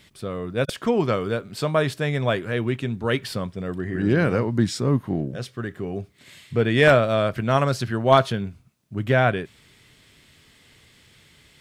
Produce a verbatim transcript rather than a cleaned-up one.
So that's cool though. That somebody's thinking like, hey, we can break something over here. Yeah, that would be so cool. That's pretty cool. But uh, yeah, uh, if Anonymous, if you're watching, we got it.